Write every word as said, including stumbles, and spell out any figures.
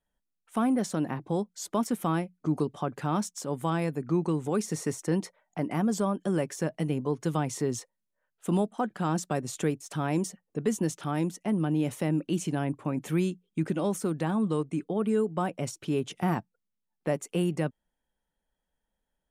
Find us on Apple, Spotify, Google Podcasts, or via the Google Voice Assistant and Amazon Alexa-enabled devices. For more podcasts by The Straits Times, The Business Times, and Money F M eighty-nine point three, you can also download the Audio by S P H app. That's A W.